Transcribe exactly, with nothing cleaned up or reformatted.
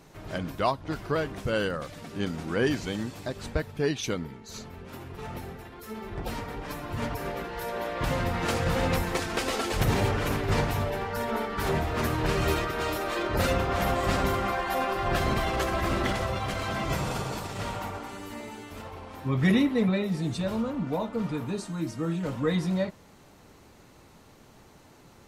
and Doctor Craig Thayer in Raising Expectations. Well, good evening, ladies and gentlemen. Welcome to this week's version of Raising Expectations.